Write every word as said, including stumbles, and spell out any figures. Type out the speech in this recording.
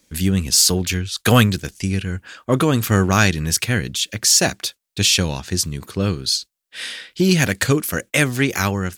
viewing his soldiers, going to the theater, or going for a ride in his carriage, except to show off his new clothes. He had a coat for every hour of